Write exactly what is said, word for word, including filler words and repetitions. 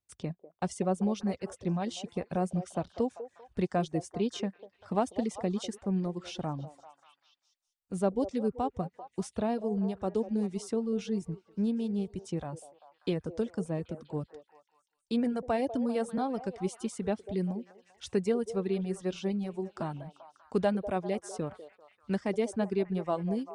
а всевозможные экстремальщики разных сортов при каждой встрече хвастались количеством новых шрамов. Заботливый папа устраивал мне подобную веселую жизнь не менее пяти раз, и это только за этот год. Именно поэтому я знала, как вести себя в плену, что делать во время извержения вулкана, куда направлять серф, находясь на гребне волны